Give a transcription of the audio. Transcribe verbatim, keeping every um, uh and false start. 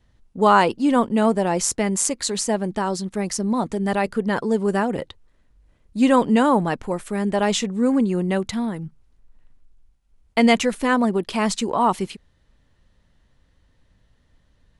Why, you don't know that I spend six or seven thousand francs a month and that I could not live without it. You don't know, my poor friend, that I should ruin you in no time, and that your family would cast you off if you